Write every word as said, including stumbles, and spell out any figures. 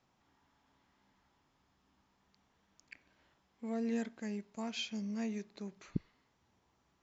валерка и паша на ютуб